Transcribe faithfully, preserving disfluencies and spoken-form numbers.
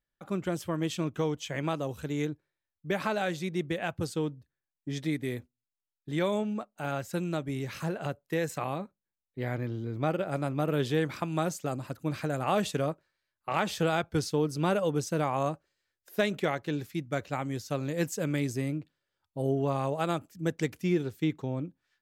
معكم ترانسفورميشنال كوتش عماد أبو خليل بحلقة جديدة بأبيسود جديدة. اليوم صرنا بحلقة التاسعة، يعني المرة أنا المرة الجاي محمس لأنه حتكون الحلقة العاشرة. عشرة أبيسودز مرقوا بسرعة. ثانك يو على كل الفيدباك اللي عم يوصلني، اتس اميزنج. وأنا مثل كتير فيكم